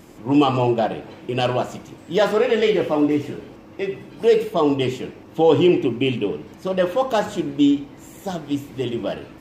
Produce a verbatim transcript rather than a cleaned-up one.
rumor mongering in Arua City. He has already laid a foundation, a great foundation for him to build on. So the focus should be service delivery.